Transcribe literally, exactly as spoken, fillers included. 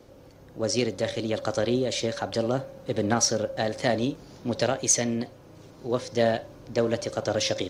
وزير الداخلية القطري الشيخ عبد الله بن ناصر آل ثاني مترأسا وفد دولة قطر الشقيقة.